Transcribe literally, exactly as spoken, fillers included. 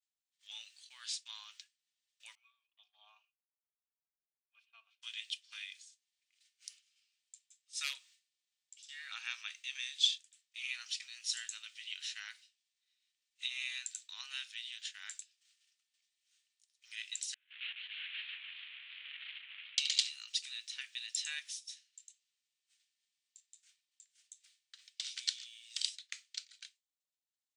won't correspond or move along with how the footage plays. So here I have my image, and I'm just going to insert another video track, and on that video track I'm going to insert, and I'm just going to type in a text.